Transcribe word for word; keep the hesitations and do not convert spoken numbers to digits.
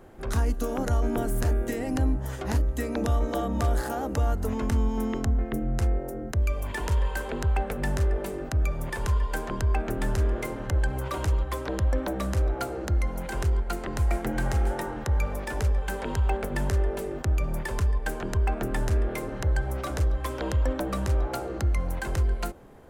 Қайта оралмас әттеңім, әттең бала махаббатым.